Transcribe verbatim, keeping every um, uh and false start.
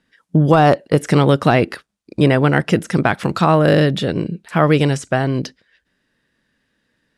what it's going to look like, you know, when our kids come back from college, and how are we going to spend